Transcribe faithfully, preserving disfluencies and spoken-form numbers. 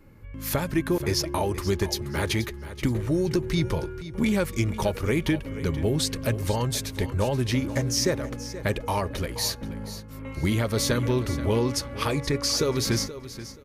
Fabrico is out with its magic to woo the people. We have incorporated the most advanced technology and setup at our place. We have assembled world's high-tech services